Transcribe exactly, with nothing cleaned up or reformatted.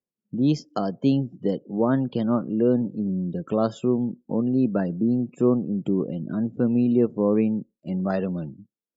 These are things that one cannot learn in the classroom only by being thrown into an unfamiliar foreign environment.